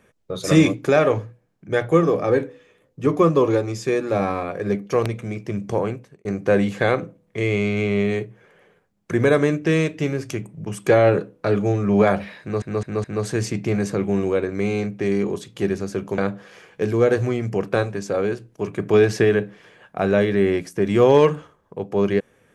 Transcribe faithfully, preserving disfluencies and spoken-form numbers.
Entonces era muy... Sí, claro, me acuerdo. A ver, yo cuando organicé la Electronic Meeting Point en Tarija, eh, primeramente tienes que buscar algún lugar. No, no, no, no sé si tienes algún lugar en mente o si quieres hacer como... El lugar es muy importante, ¿sabes? Porque puede ser al aire exterior o podría